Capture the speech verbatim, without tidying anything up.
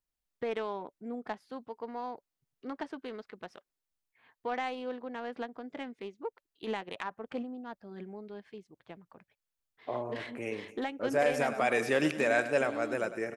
pero nunca supo cómo, nunca supimos qué pasó. Por ahí alguna vez la encontré en Facebook y la agregué. Ah, porque eliminó a todo el mundo de Facebook, ya me acordé. Ok. La O sea, encontré en algún... desapareció literal de la faz de la tierra.